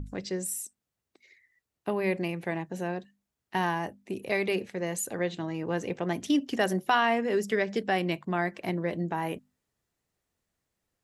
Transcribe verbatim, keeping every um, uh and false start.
which is a weird name for an episode. Uh, the air date for this originally was April nineteenth, two thousand five. It was directed by Nick Mark and written by